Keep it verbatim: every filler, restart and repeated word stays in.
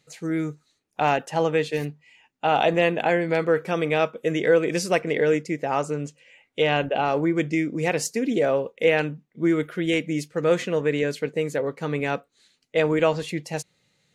through uh, television. Uh, and then I remember coming up in the early, this was like in the early two thousands, and uh, we would do, we had a studio and we would create these promotional videos for things that were coming up. And we'd also shoot test